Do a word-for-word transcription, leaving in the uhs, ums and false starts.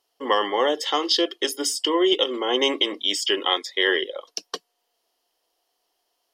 Marmora Township is the story of mining in eastern Ontario.